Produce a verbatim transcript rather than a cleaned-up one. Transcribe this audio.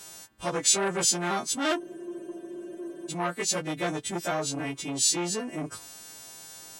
Public service announcement. Markets have begun the two thousand nineteen season,